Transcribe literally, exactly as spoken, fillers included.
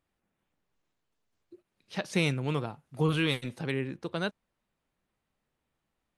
せんえんのものがごじゅうえんで食べれるとかなっ